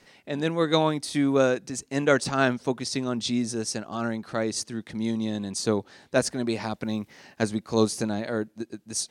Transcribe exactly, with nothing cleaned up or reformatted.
And then we're going to uh, just end our time focusing on Jesus and honoring Christ through communion. And so that's going to be happening as we close tonight, or th- this